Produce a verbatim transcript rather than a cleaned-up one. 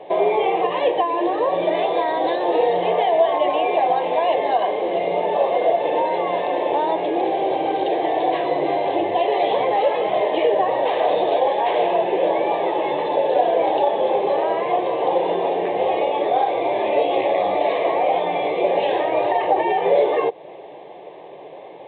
Hi, Donna. Hi, Donna. Hey there, Wendy. Meet you. One five, huh? Um, he's excited, right? You can talk.